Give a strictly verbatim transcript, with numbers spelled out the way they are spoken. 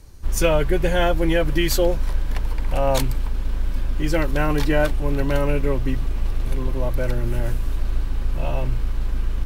It's uh, good to have when you have a diesel. Um, these aren't mounted yet. When they're mounted, it'll be it'll look a lot better in there. Um,